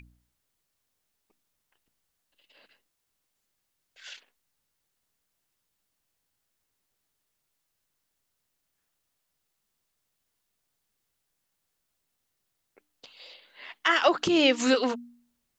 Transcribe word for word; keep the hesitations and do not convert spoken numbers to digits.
Ah, ok, vous,